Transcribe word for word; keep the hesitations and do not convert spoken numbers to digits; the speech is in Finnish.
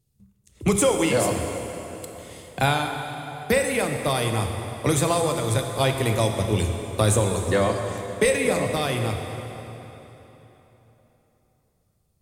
Mut se on Weeksi. Ää, perjantaina, oliko se lauantai, kun se Aikkelin kauppa tuli? Taisi olla. Joo. Perjantaina